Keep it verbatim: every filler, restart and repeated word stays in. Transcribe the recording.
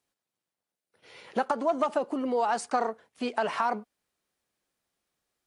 لقد وظف كل معسكر في الحرب